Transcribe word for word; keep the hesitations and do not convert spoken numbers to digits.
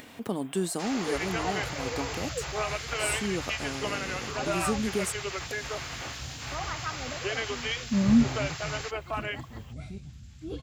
Pendant deux ans, nous avons mené un travail d'enquête sur euh, les obligations. Mmh.